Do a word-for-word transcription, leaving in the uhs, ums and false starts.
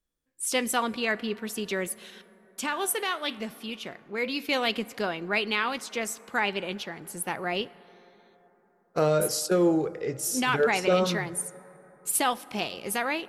stem cell and P R P procedures. Tell us about like the future. Where do you feel like it's going? Right now, it's just private insurance. Is that right? Uh, so it's not private some... insurance. Self-pay. Is that right?